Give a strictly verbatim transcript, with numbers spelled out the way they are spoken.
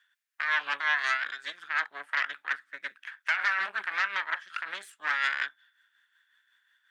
آه، الموضوع لذيذ وهيوفر عليك وقت كتير جدًا. تعرف أنا ممكن كمان ما باروحش الخميس و